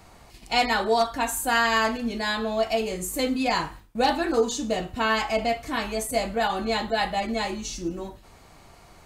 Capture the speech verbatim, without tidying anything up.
ena wokasa ni nyina no eye nsem bi a Reverend Oshu Bempa ebe kan yese bra oni agrada nya issue no